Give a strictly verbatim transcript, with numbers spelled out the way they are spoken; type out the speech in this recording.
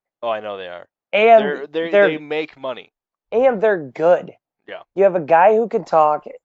Oh, I know they are. And they're, they're, they're, they make money. And they're good. Yeah. You have a guy who can talk,